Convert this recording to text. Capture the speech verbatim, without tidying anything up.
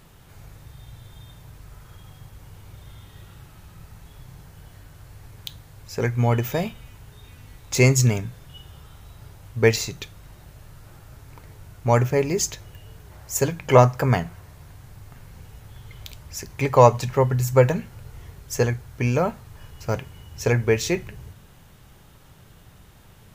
Select modify, change name, bedsheet, modify list, select cloth command. So click object properties button, select pillow, sorry, select bedsheet,